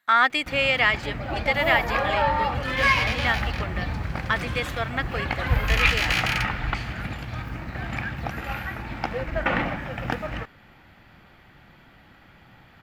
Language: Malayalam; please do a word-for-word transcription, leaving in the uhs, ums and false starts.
ആതിഥേയ രാജ്യം ഇതര രാജ്യങ്ങളെ ബഹുദൂരം പിന്നിലാക്കിക്കൊണ്ട് അതിൻ്റെ സ്വർണ്ണക്കൊയ്ത്ത് തുടരുകയാണ്.